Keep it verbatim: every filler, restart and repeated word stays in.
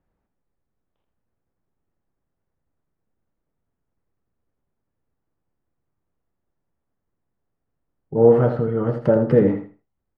Uf, ha subido bastante.